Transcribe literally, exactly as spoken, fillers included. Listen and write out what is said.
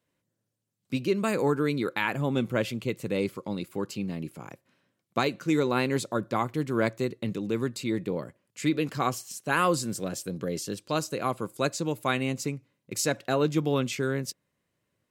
Begin by ordering your at-home impression kit today for only fourteen ninety-five dollars. Bite Clear aligners are doctor-directed and delivered to your door. Treatment costs thousands less than braces, plus they offer flexible financing, accept eligible insurance,